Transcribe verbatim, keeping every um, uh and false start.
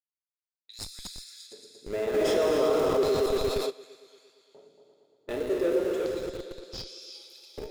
Man shall not and the devil took